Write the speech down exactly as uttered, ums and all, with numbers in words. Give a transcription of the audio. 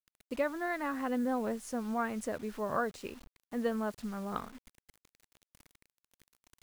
The governor now had a meal with some wine set before Archie, and then left him alone.